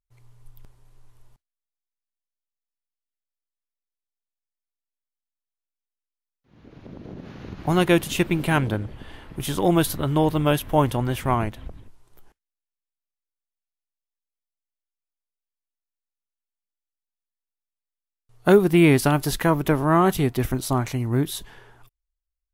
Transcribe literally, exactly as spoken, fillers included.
On I go to Chipping Campden, which is almost at the northernmost point on this ride. Over the years I have discovered a variety of different cycling routes,